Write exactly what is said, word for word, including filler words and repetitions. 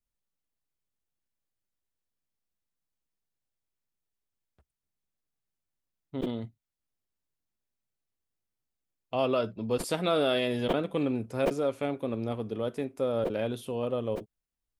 مم. اه لا، بس احنا يعني زمان كنا بنتهزأ، فاهم؟ كنا بناخد. دلوقتي انت العيال الصغيرة لو